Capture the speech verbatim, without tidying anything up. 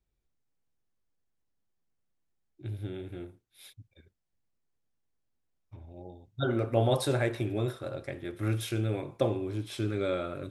嗯哼嗯哼。哦，那龙龙猫吃的还挺温和的感觉，不是吃那种动物，是吃那个